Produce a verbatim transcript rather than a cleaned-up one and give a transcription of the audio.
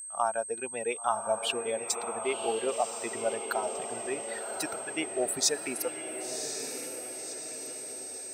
ആരാധകരുമേറെ ആകാംക്ഷയോടെയാണ് ചിത്രത്തിന്റെ ഓരോ അപ്ഡേറ്റ് വരെ കാത്തിരിക്കുന്നത്. ചിത്രത്തിന്റെ ഒഫീഷ്യൽ ടീസർ